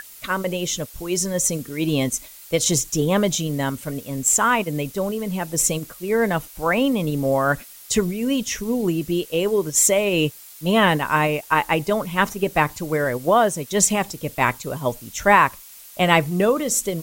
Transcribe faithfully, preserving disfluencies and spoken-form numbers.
combination of poisonous ingredients that's just damaging them from the inside, and they don't even have the same clear enough brain anymore to really truly be able to say, man, I, I, I don't have to get back to where I was. I just have to get back to a healthy track. And I've noticed in